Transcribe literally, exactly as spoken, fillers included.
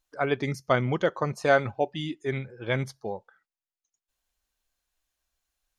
allerdings beim Mutterkonzern Hobby in Rendsburg.